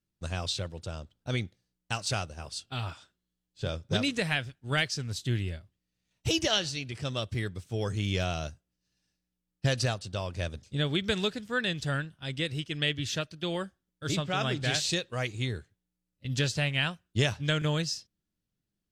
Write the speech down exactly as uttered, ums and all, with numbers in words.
the house several times. I mean, outside the house. Ah, so that, we need to have Rex in the studio. He does need to come up here before he uh, heads out to dog heaven. You know, we've been looking for an intern. I get he can maybe shut the door or He'd something like that. He'd probably just sit right here and just hang out. Yeah, no noise.